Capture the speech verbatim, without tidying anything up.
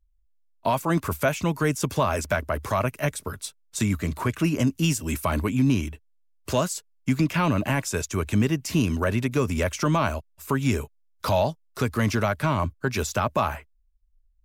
Offering professional-grade supplies backed by product experts so you can quickly and easily find what you need. Plus, you can count on access to a committed team ready to go the extra mile for you. Call, click Grainger dot com, or just stop by.